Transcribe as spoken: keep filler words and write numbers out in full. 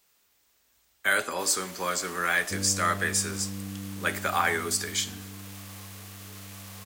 Earth also employs a variety of star bases, like the I O station.